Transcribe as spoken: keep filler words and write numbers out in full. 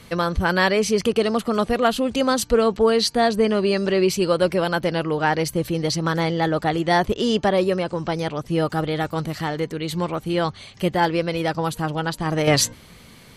Manzanares, y es que queremos conocer las últimas propuestas de noviembre visigodo que van a tener lugar este fin de semana en la localidad, y para ello me acompaña Rocío Cabrera, concejal de Turismo. Rocío, ¿qué tal? Bienvenida, ¿cómo estás? Buenas tardes.